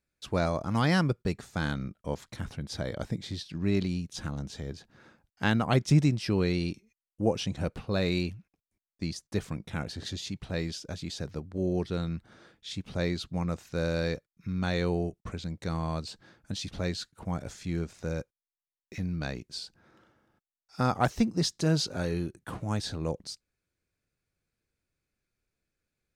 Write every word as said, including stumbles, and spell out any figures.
as well. And I am a big fan of Catherine Tate. I think she's really talented. And I did enjoy watching her play these different characters, because she plays, as you said, the warden, she plays one of the male prison guards, and she plays quite a few of the inmates. Uh, I think this does owe quite a lot